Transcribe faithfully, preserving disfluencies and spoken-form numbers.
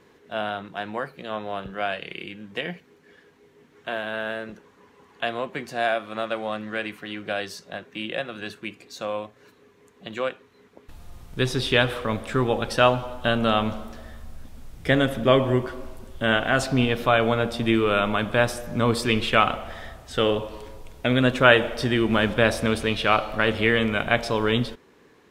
Um, I'm working on one right there, and I'm hoping to have another one ready for you guys at the end of this week, so enjoy. This is Jeff from TrueWall X L, and um, Kenneth Blaubroek uh, asked me if I wanted to do uh, my best no-sling shot. So I'm gonna try to do my best no-sling shot right here in the X L range.